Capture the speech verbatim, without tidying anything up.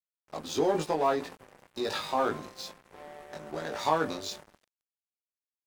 absorbs the light, it hardens. And when it hardens,